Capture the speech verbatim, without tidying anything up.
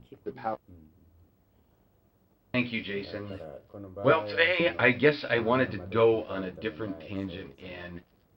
keep the power. Thank you, Jason. Well, today I guess I wanted to go on a different tangent and